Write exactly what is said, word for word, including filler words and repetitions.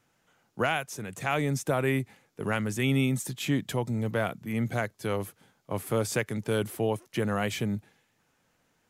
Rats, an Italian study, the Ramazzini Institute, talking about the impact of, of first, second, third, fourth generation